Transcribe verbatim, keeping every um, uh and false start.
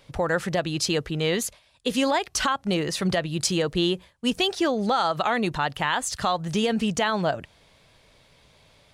Reporter for W T O P News. If you like top news from W T O P, we think you'll love our new podcast called The D M V Download.